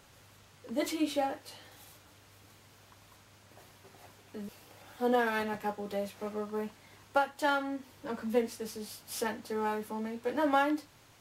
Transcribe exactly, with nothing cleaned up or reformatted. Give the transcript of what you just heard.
the t-shirt. I know in a couple of days probably, but um, I'm convinced this is sent too early for me, but never mind.